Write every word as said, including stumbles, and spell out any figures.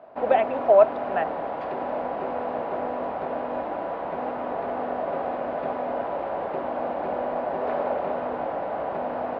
กูเป็น acting coach ใช่ไหม